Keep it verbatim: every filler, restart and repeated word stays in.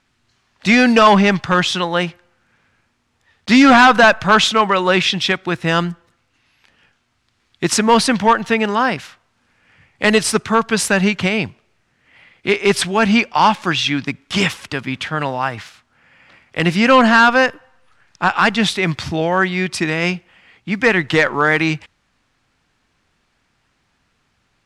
Do you know him personally? Do you have that personal relationship with him? It's the most important thing in life. And it's the purpose that he came. It's what he offers you, the gift of eternal life. And if you don't have it, I just implore you today, you better get ready.